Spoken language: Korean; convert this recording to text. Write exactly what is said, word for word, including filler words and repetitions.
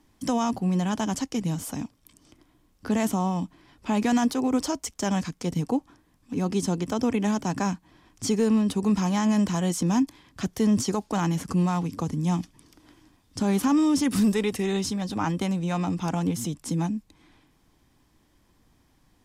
동안 고민을 하다가 찾게 되었어요. 그래서 발견한 쪽으로 첫 직장을 갖게 되고 여기저기 떠돌이를 하다가 지금은 조금 방향은 다르지만 같은 직업군 안에서 근무하고 있거든요. 저희 사무실 분들이 들으시면 좀 안 되는 위험한 발언일 수 있지만